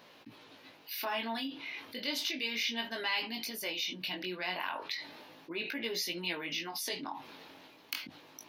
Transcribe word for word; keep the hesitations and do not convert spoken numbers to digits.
Finally, the distribution of the magnetization can be read out, reproducing the original signal.